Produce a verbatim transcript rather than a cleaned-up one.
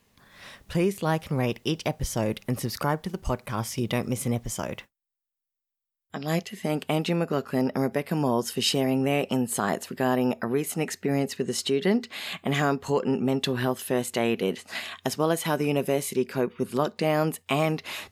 Please like and rate each episode and subscribe to the podcast so you don't miss an episode. I'd like to thank Andrew McLaughlin and Rebecca Moles for sharing their insights regarding a recent experience with a student and how important mental health first aid is, as well as how the university coped with lockdowns and